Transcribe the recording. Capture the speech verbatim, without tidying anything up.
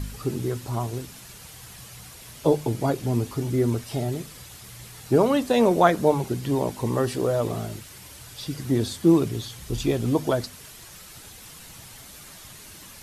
couldn't be a pilot. Oh, a white woman couldn't be a mechanic. The only thing a white woman could do on a commercial airline, she could be a stewardess, but she had to look like